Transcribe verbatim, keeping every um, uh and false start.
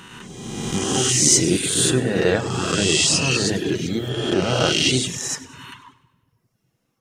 Lycée secondaire Collège Saint-Joseph de Lille de Gis.